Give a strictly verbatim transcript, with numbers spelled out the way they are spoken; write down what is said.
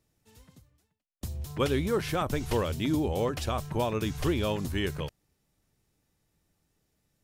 Whether you're shopping for a new or top quality pre-owned vehicle,